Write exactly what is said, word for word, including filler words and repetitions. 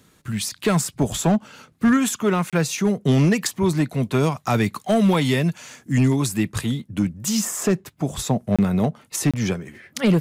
plus quinze pour cent. Plus que l'inflation, on explose les compteurs avec en moyenne une hausse des prix de dix-sept pour cent en un an. C'est du jamais vu. Et le